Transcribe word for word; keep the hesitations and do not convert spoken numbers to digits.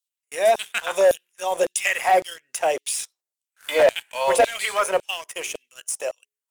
Yeah, all the all the Ted Haggard types. Yeah. Oh, Which I know he wasn't a politician, but still.